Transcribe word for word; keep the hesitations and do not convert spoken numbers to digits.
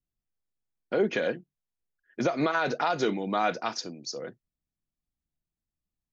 Okay. Is that Mad Adam or Mad Atom? Sorry.